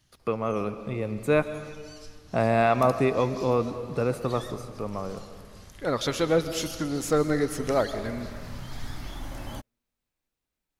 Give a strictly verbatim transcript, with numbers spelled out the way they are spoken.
סופר מריו ינצח. אמרתי או The Last of Us או סופר מריו. כן, אני חושב שהבעיה זה פשוט כזה סרט נגד סדרה, כי הם...